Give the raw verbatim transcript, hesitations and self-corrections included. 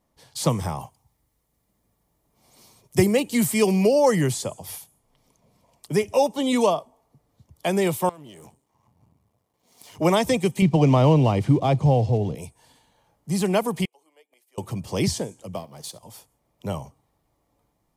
somehow. They make you feel more yourself. They open you up and they affirm you. When I think of people in my own life who I call holy, these are never people who make me feel complacent about myself. No.